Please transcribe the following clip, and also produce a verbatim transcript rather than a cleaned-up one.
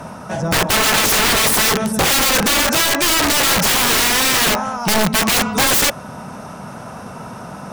কিন্তু